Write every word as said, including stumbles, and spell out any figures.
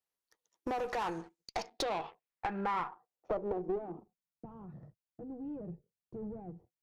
Morgan, eto, yma, ddefnyddio, bach, yn wir, diwedd.